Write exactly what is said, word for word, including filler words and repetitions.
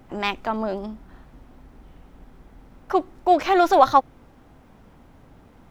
แม็กกับมึงกูกูแค่รู้สึกว่าเขา